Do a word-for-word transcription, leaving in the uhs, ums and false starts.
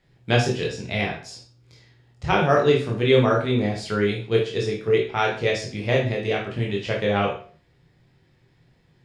messages and ads. Todd Hartley from Video Marketing Mastery, which is a great podcast if you hadn't had the opportunity to check it out,